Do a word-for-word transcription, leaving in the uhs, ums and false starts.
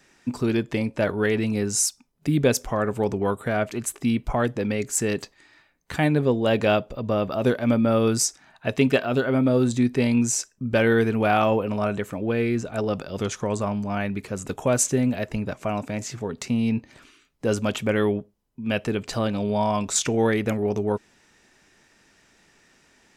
included think that raiding is the best part of World of Warcraft. It's the part that makes it kind of a leg up above other M M Os. I think that other M M Os do things better than WoW in a lot of different ways. I love Elder Scrolls Online because of the questing. I think that Final Fantasy fourteen does much better method of telling a long story than World of Warcraft.